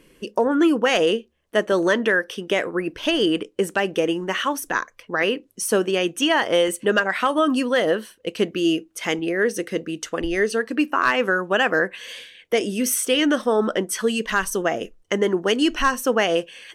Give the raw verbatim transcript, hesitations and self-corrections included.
The only way that the lender can get repaid is by getting the house back, right? So the idea is no matter how long you live, it could be ten years, it could be twenty years, or it could be five or whatever, that you stay in the home until you pass away. And then when you pass away,